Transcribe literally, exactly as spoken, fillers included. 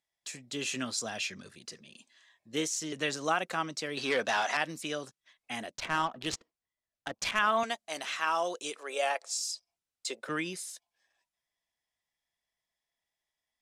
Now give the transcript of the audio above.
traditional slasher movie to me. This is there's a lot of commentary here about Haddonfield and a town, just a town and how it reacts to grief